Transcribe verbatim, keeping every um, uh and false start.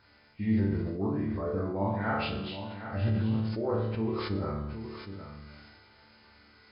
He had been worried by their long absence, and had gone forth to look for them.